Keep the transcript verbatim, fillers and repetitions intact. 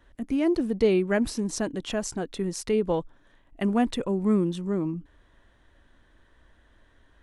At the end of the day, Remsen sent the chestnut to his stable and went to Orun's room.